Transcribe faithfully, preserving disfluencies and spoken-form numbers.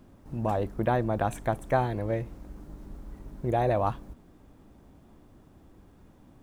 ใบกูได้มาดัสกัสก้านะเว้ยมึงได้อะไรวะ